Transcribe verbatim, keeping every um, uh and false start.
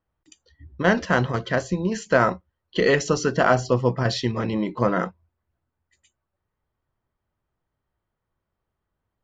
من تنها کسی نیستم که احساس تأسف و پشیمانی می کنم.